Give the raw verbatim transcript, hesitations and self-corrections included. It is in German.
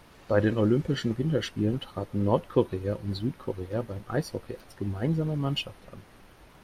Bei den Olympischen Winterspielen traten Nordkorea und Südkorea beim Eishockey als gemeinsame Mannschaft an.